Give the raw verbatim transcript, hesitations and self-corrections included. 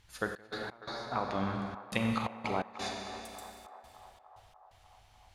for Ghost House album Thing Called Life.